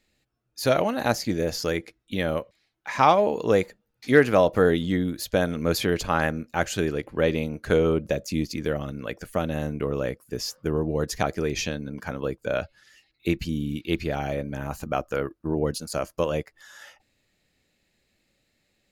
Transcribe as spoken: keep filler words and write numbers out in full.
So I want to ask you this, like, you know, how, like, you're a developer, you spend most of your time actually like writing code that's used either on like the front end or like this, the rewards calculation and kind of like the A P, A P I and math about the rewards and stuff. But like,